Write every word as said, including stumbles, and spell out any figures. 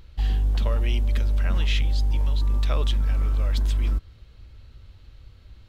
Tori, because apparently she's the most intelligent out of our three